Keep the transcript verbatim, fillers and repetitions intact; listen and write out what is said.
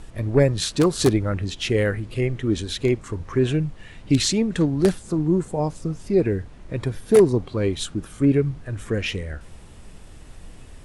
and when, still sitting on his chair, he came to his escape from prison, he seemed to lift the roof off the theatre and to fill the place with freedom and fresh air.